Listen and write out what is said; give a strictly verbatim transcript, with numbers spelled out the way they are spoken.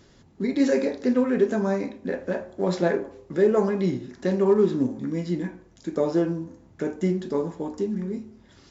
weekdays I get ten dollar that time I that, that was like very long already ten dollars you know imagine ah two thousand thirteen two thousand fourteen maybe